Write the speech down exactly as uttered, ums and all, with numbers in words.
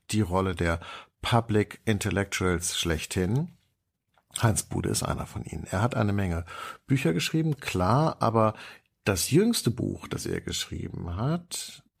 die Rolle der Public Intellectuals schlechthin. Heinz Bude ist einer von ihnen. Er hat eine Menge Bücher geschrieben, klar, aber das jüngste Buch, das er geschrieben hat,